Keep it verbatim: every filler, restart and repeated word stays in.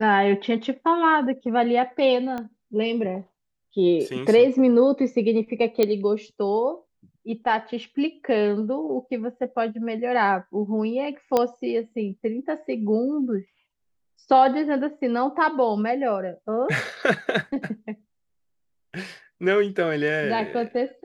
Ah, eu tinha te falado que valia a pena, lembra? Que Sim, sim. três minutos significa que ele gostou e tá te explicando o que você pode melhorar. O ruim é que fosse assim, trinta segundos, só dizendo assim, não tá bom, melhora. Hã? Não, então, ele Já é aconteceu.